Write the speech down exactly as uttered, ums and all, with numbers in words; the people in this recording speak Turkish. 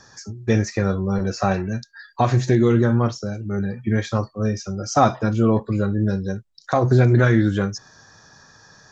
Deniz kenarında öyle sahilde. Hafif de gölgen varsa eğer böyle güneşin altında değilsen de saatlerce orada oturacaksın, dinleneceksin. Kalkacaksın bir daha yüzeceksin.